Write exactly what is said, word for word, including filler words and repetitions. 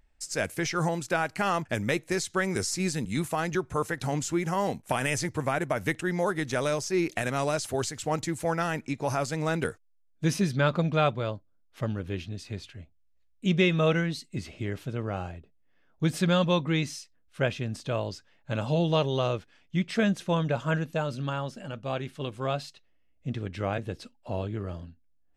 at Fisher Homes dot com and make this spring the season you find your perfect home sweet home. Financing provided by Victory Mortgage, L L C, N M L S four six one two four nine, Equal Housing Lender. This is Malcolm Gladwell from Revisionist History. eBay Motors is here for the ride. With some elbow grease, fresh installs, and a whole lot of love, you transformed one hundred thousand miles and a body full of rust into a drive that's all your own.